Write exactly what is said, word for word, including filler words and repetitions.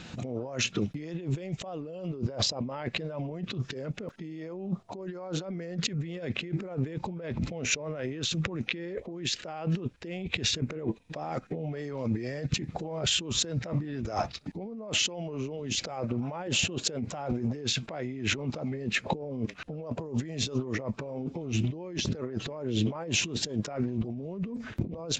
com o Washington, e ele vem falando dessa máquina há muito tempo, e eu, curiosamente, vim aqui para ver como é que funciona isso, porque o Estado tem que se preocupar com o meio ambiente, com a sustentabilidade. Como nós somos um Estado mais sustentável desse país, juntamente com uma província do Japão, os dois territórios mais sustentáveis do mundo, nós